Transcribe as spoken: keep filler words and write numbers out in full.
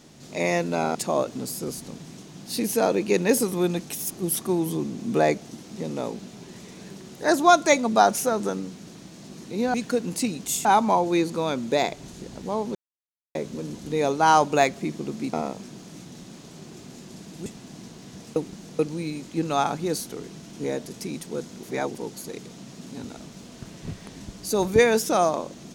and uh, taught in the system. She started getting, this is when the schools were black, you know. There's one thing about Southern, you know, we couldn't teach. I'm always going back. I'm always back when they allow black people to be, uh, but we, you know, our history. We had to teach what the other folks said, you know. So Vera saw